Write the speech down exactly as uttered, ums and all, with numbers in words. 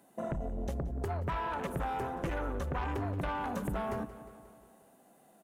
All for you, one, all for